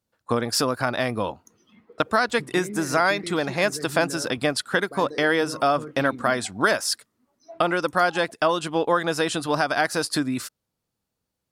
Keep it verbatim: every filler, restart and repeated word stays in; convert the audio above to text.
Quoting SiliconANGLE, the project is designed to enhance defenses against critical areas of enterprise risk. Under the project, eligible organizations will have access to the